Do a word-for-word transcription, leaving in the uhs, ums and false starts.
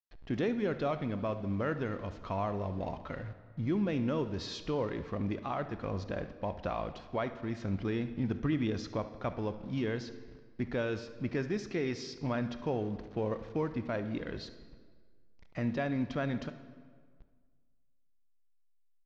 Today we are talking about the murder of Carla Walker. You may know this story from the articles that popped out quite recently in the previous couple of years because, because this case went cold for forty-five years. And then in twenty twenty